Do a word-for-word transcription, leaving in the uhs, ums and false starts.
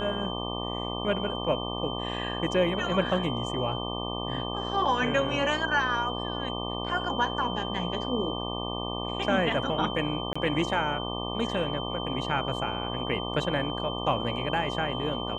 มันมันแบบผมไปเจออย่างนี้มันต้องอย่างนี้สิวะโอ้โหดูมีเรื่องราวคือเท่ากับว่าตอบแบบไหนก็ถูกใช่แต่พอมันเป็นเป็นวิชาไม่เชิงครับมันเป็นวิชาภาษาอังกฤษเพราะฉะนั้นเขาตอบอย่างนี้ก็ได้ใช่เรื่องแต่